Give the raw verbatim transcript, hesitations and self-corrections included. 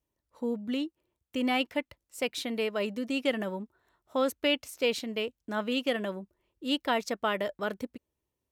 ഹൂബ്ലി, തിനൈഘട്ട് സെക്ഷന്റെ വൈദ്യുതീകരണവും ഹോസ്പേട്ട് സ്റ്റേഷന്റെ നവീകരണവും ഈ കാഴ്ചപ്പാട് വർദ്ധിപ്പിക്കുന്നുണ്ട്.